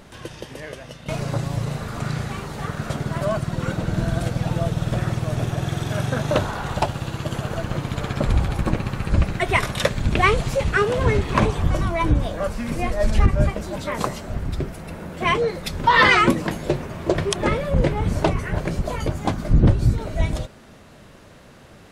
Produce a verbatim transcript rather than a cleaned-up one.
Okay, going to, I'm going to catch them around there. We have to try to catch each other. Okay? But, if you run on the rest of